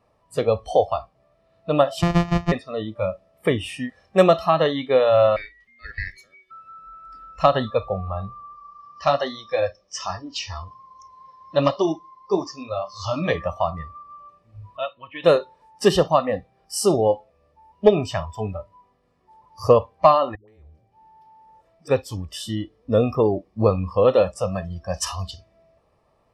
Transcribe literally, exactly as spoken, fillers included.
这个破坏，那么变成了一个废墟。那么它的一个它的一个拱门，它的一个残墙，那么都构成了很美的画面。呃，我觉得这些画面是我梦想中的和芭蕾这个主题能够吻合的这么一个场景。